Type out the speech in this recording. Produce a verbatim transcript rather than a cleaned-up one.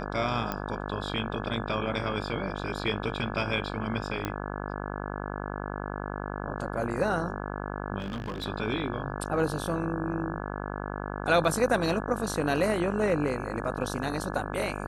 acá costó ciento treinta dólares a B C B, es ciento ochenta hercios un M S I. Otra calidad. Bueno, por eso te digo. A ver, esos son... Lo que pasa es que también a los profesionales ellos le, le, le patrocinan eso también.